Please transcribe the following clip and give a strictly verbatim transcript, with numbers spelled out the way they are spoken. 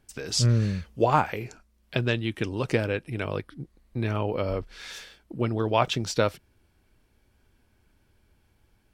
this. Mm. Why? And then you can look at it, you know, like now uh, when we're watching stuff,